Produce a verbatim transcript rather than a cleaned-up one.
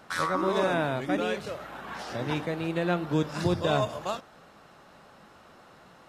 Teka muna. Kanina, kanina lang, good mood ah.